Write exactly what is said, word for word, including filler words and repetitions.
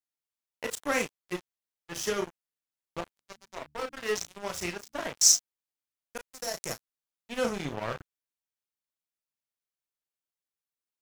It's great. It, the show, whatever it is, you want to see it, it's nice. Go to that guy. You know who you are.